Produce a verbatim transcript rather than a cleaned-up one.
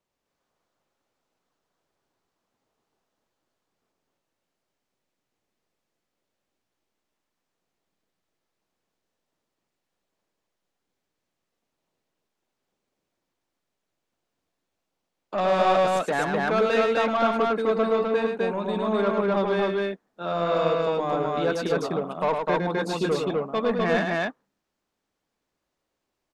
শ্যামকালে আমার সত্যি কথা বলতে কোনোদিনও এরকম ভাবে তোমার ইয়া ছিল না, টপ টেনের মধ্যে ছিল না। তবে হ্যাঁ